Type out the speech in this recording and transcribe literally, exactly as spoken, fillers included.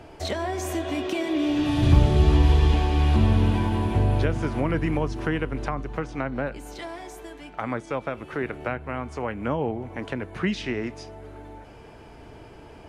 Just the beginning. Jess is one of the most creative and talented person I've met. I myself have a creative background, so I know and can appreciate